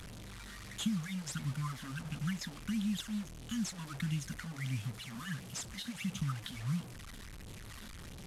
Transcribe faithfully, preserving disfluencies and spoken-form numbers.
Q rings that we borrow for a little bit later, what they're used for, and some other goodies that can't really help you out, especially if you're trying to gear up.